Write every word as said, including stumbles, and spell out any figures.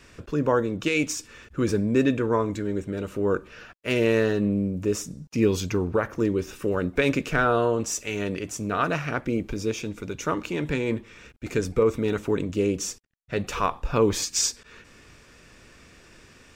The plea bargain Gates, who is admitted to wrongdoing with Manafort, and this deals directly with foreign bank accounts, and it's not a happy position for the Trump campaign because both Manafort and Gates had top posts.